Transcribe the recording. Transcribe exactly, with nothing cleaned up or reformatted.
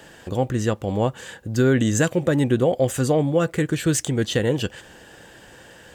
Grand plaisir pour moi de les accompagner dedans en faisant moi quelque chose qui me challenge.